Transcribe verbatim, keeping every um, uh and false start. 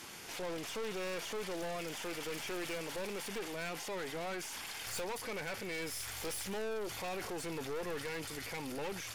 flowing through there, through the line and through the venturi down the bottom. It's a bit loud, sorry guys. So what's going to happen is the small particles in the water are going to become lodged